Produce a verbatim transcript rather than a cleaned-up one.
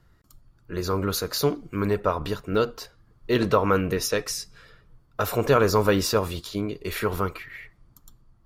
Les Anglo-Saxons, menés par Byrhtnoth, ealdorman d'Essex, affrontèrent les envahisseurs vikings et furent vaincus.